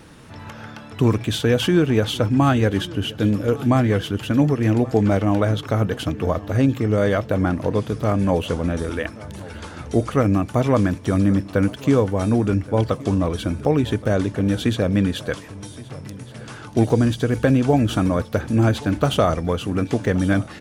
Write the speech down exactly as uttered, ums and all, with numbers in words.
Turkissa ja Syyriassa maanjäristyksen uhrien lukumäärä on lähes kahdeksantuhatta henkilöä ja tämän odotetaan nousevan edelleen. Ukrainan parlamentti on nimittänyt Kiovaan uuden valtakunnallisen poliisipäällikön ja sisäministerin. Ulkoministeri Penny Wong sanoi, että naisten tasa-arvoisuuden tukeminen